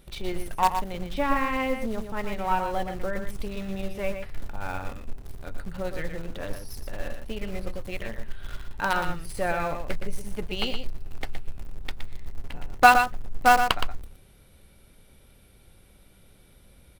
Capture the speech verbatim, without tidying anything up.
which is often in jazz, and you'll find it in a lot of Leonard Bernstein music, um, a composer who does uh, theater, musical theater. Um, so if this is the beat, ba, ba, ba.